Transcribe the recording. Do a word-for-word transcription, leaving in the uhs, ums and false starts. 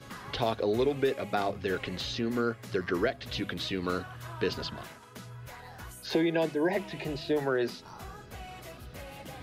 talk a little bit about their consumer, their direct-to-consumer business model. So, you know, direct-to-consumer is